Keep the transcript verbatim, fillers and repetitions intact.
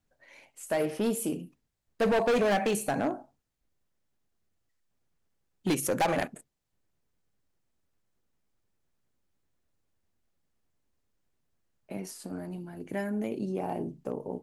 Está difícil. Te puedo pedir una pista, ¿no? Listo, dame la pista. Es un animal grande y alto,